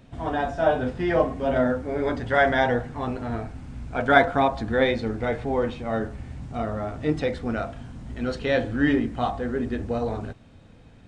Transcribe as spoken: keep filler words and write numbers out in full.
on that side of the field, but our, when we went to dry matter on uh, a dry crop to graze or dry forage, our, our uh, intakes went up. And those calves really popped. They really did well on it.